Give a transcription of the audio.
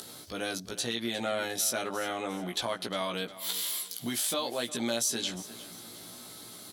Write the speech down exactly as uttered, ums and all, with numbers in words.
But as Batavia and I sat around and we talked about it, we felt like the message